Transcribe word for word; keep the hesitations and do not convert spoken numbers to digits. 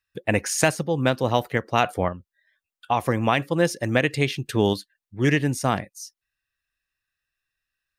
an accessible mental health care platform offering mindfulness and meditation tools rooted in science.